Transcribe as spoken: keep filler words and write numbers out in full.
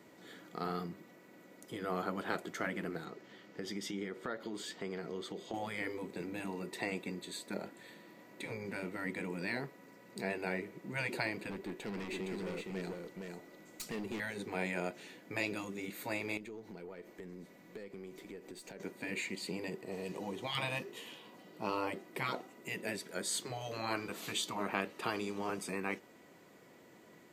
um, you know, I would have to try to get them out. As you can see here, Freckles hanging out a little hole here, moved in the middle of the tank and just uh, doing uh, very good over there. And I really came to the determination he's a male. male. And here is my uh, Mango, the Flame Angel. My wife been begging me to get this type of fish. She's seen it and always wanted it. Uh, I got it as a small one. The fish store had tiny ones, and I